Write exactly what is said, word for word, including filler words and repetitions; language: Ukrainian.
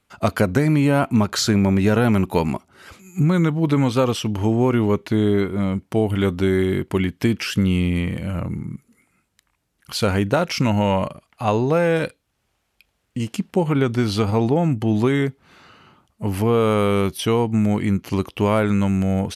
Академія Максимом Яременком. Ми не будемо зараз обговорювати погляди політичні Сагайдачного, але які погляди загалом були в цьому інтелектуальному